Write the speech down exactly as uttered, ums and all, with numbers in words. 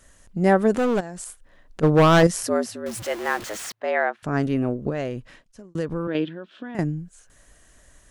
Nevertheless, the wise sorceress did not despair of finding a way to liberate her friends.